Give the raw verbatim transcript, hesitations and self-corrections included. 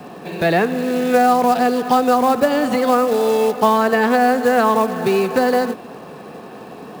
فلما رأى القمر بازغا قال هذا ربي فلم